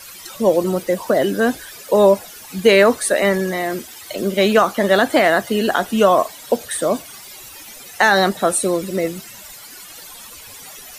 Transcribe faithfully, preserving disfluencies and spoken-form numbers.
hård mot dig själv. Och det är också en, en grej jag kan relatera till, att jag också är en person som är